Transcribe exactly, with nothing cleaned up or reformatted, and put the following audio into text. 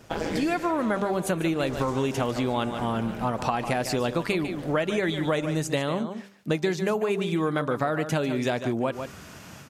Do you ever remember when somebody like verbally tells you on, on, on a podcast, you're like, okay, ready? Are you writing this down? Like, there's no way that you remember. If I were to tell you exactly what